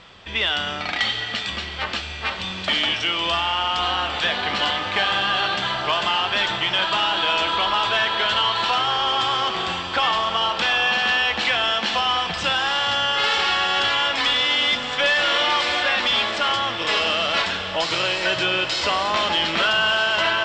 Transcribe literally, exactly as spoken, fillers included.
Viens, tu joues avec mon cœur, comme avec une balle, comme avec un enfant, comme avec un pantin, mi-féroce et mi-tendre, au gré de ton humeur.